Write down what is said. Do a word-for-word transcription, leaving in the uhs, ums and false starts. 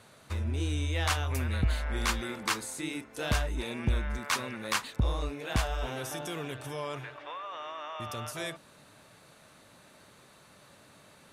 Nia, hon är villig att sitta igen och du kommer ångra. Om jag sitter hon är kvar utan tvek.